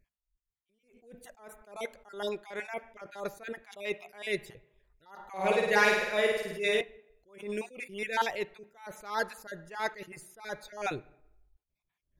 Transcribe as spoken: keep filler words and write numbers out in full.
ई उच्च स्तरक अलंकरणक प्रदर्शन करैत अछि आ कहल जाइत अछि जे कोहिनूर हीरा एतुका साज सज्जाक हिस्सा छल।